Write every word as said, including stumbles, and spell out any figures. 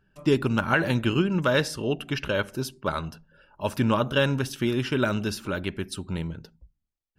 Diagonal ein grün-weiß-rot gestreiftes Band, auf die nordrhein-westfälische Landesflagge Bezug nehmend.